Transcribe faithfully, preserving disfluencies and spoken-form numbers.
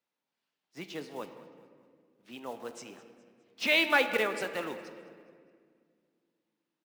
Ziceți voi, vinovăția. Ce e mai greu să te lupți?